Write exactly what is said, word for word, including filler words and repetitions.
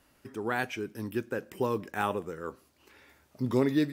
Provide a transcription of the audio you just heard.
the ratchet and get that plug out of there. I'm going to give